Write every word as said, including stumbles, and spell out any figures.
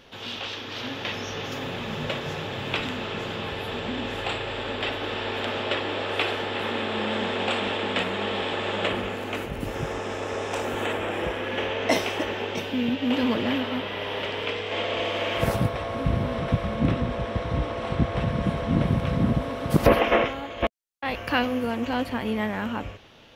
嗯，就回来了哈。ใช่ค่ะเพื่อนๆเข้าสถานีแล้วนะครับ